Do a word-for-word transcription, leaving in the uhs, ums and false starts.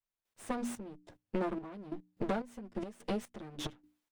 Сэм Смит, Нормани, Dancing with a Stranger.